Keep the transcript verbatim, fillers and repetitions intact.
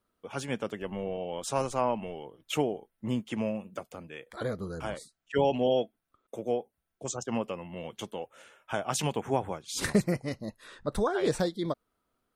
始めた時はもう、澤田さんはもう超人気者だったんで。ありがとうございます。はい、今日も、ここ、来させてもらったのも、ちょっと、はい、足元ふわふわしてます。まあ、とはいえ最近、まあ、